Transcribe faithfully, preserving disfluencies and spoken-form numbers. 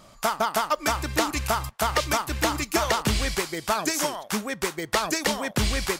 I make the booty, I make the booty go. Do it, baby, bounce. They won't. Do it, baby, bounce. They won't. Do it, do it, baby.